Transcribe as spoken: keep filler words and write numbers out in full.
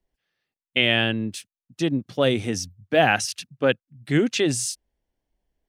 and didn't play his best, but Gooch is